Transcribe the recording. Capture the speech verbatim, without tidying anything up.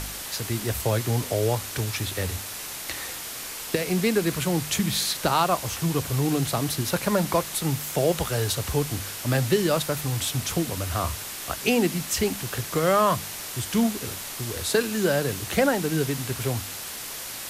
Så det, jeg får ikke nogen overdosis af det. Da en vinterdepression typisk starter og slutter på nogenlunde samtidig, så kan man godt sådan forberede sig på den, og man ved også, hvad for nogle symptomer man har. Og en af de ting, du kan gøre, hvis du, eller du er selv lider af det, eller du kender en, der lider af vinterdepression,